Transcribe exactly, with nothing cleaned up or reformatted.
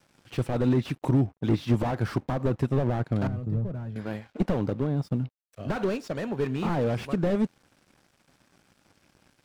Tinha falado leite cru, leite de vaca, chupado da teta da vaca mesmo. Ah, não tem coragem, velho. Então, dá doença, né? Ah. Dá doença mesmo, vermelho? Ah, eu acho que deve